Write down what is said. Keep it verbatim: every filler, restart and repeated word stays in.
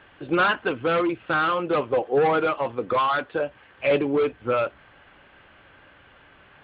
is not the very founder of the Order of the Garter, Edward the